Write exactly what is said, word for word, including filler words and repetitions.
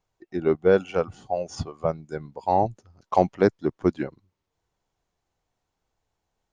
et le Belge Alphonse Van den Brande complètent le podium.